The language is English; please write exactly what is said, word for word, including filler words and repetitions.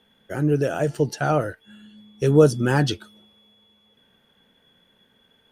under the Eiffel Tower. It was magical.